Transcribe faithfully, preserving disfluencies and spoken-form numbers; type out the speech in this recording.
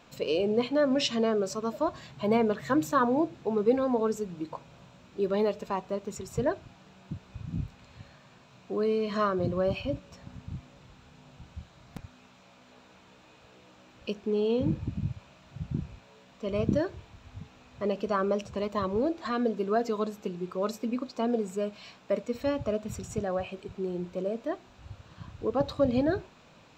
في ان احنا مش هنعمل صدفة، هنعمل خمسة عمود وما بينهم غرزة بيكو. يبقى هنا ارتفاع التلاتة سلسلة، وهعمل واحد اتنين تلاتة. انا كده عملت تلاتة عمود. هعمل دلوقتي غرزة البيكو. غرزة البيكو بتتعمل ازاي؟ برتفع تلاتة سلسلة، واحد اتنين تلاتة، وبدخل هنا